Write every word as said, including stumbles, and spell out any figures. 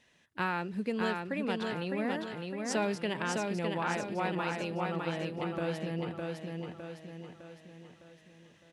Um, who can live um, pretty, much live anywhere. pretty much anywhere. So I was going to ask, so you know, why, why might they want to live in Bozeman and Bozeman and Bozeman and Bozeman.